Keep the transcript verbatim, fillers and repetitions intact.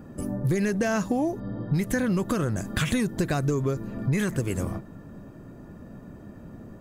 වෙනදා හෝ නිතර නොකරන කටයුත්තක අද ඔබ නිරත වෙනවා.